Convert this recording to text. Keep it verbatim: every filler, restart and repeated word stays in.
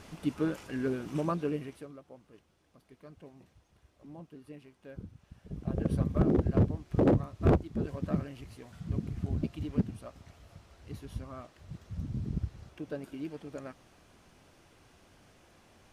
un petit peu le moment de l'injection de la pompe. Parce que quand on monte les injecteurs à deux cents bars, la pompe prend un petit peu de retard à l'injection. Donc il faut équilibrer tout ça. Et ce sera tout en équilibre, tout en